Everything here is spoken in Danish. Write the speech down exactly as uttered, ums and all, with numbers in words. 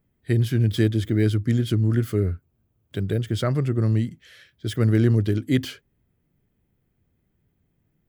hensynet til, at det skal være så billigt som muligt for den danske samfundsøkonomi, så skal man vælge model et.